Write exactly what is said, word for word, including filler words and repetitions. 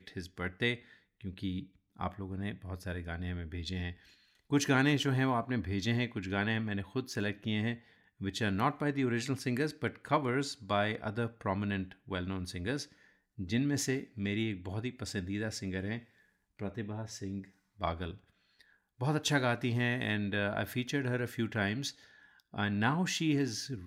His birthday, क्योंकि आप लोगों ने बहुत सारे गाने हमें भेजे हैं। कुछ गाने जो हैं वो आपने भेजे हैं, कुछ गाने मैंने खुद सेलेक्ट किए हैं which are not by the original singers but covers by other prominent well known singers, जिनमें से मेरी एक बहुत ही पसंदीदा सिंगर हैं प्रतिभा सिंह बागल। बहुत अच्छा गाती हैं and I featured her a few times and now she has